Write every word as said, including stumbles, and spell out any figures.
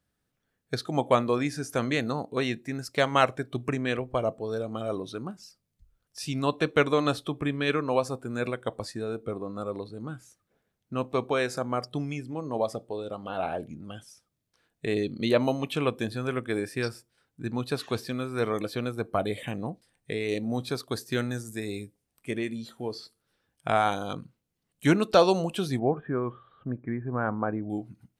Es como cuando dices también, ¿no? Oye, tienes que amarte tú primero para poder amar a los demás. Si no te perdonas tú primero, no vas a tener la capacidad de perdonar a los demás. No te puedes amar tú mismo, no vas a poder amar a alguien más. Eh, me llamó mucho la atención de lo que decías, de muchas cuestiones de relaciones de pareja, ¿no? Eh, muchas cuestiones de querer hijos. Uh, yo he notado muchos divorcios, mi queridísima Maribu.